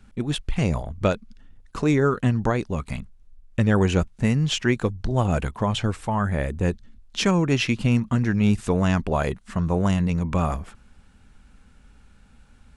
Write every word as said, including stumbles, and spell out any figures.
It was pale, but clear and bright-looking, and there was a thin streak of blood across her forehead that showed as she came underneath the lamplight from the landing above.